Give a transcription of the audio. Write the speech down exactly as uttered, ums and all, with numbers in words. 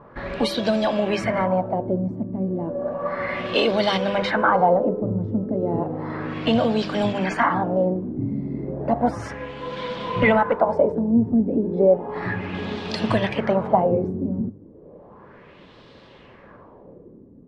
Gusto daw niya umuwi sa nanay at tatay niya sa Tarlac. Eh, wala naman siya maalalang impormasyon kaya inuuwi ko lang muna sa amin. Tapos, lumapit ako sa isang home for the aged. Doon ko nakita yung flyers niyo.